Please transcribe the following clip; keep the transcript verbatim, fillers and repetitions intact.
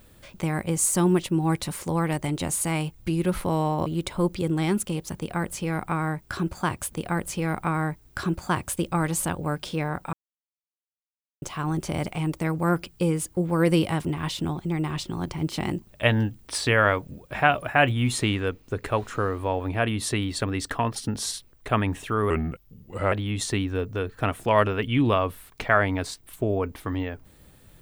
There is so much more to Florida than just, say, beautiful utopian landscapes. That the arts here are complex. The arts here are complex. The artists at work here are talented, and their work is worthy of national, international attention. And Sarah, how how do you see the, the culture evolving? How do you see some of these constants coming through, and how do you see the, the kind of Florida that you love carrying us forward from here?